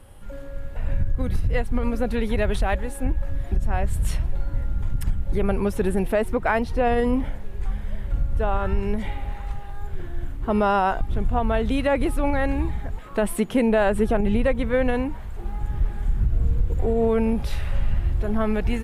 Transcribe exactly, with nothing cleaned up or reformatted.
Gut, erstmal muss natürlich jeder Bescheid wissen. Das heißt, jemand musste das in Facebook einstellen. Dann haben wir schon ein paar Mal Lieder gesungen, dass die Kinder sich an die Lieder gewöhnen. Und dann haben wir diese